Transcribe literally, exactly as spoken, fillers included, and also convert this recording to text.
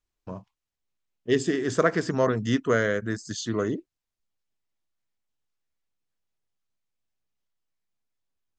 Esse, será que esse moranguito é desse estilo aí?